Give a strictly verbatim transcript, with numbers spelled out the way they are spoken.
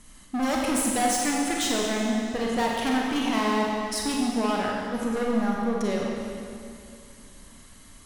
Milk is the best drink for children, but if that cannot be had, sweetened water with a little milk will do.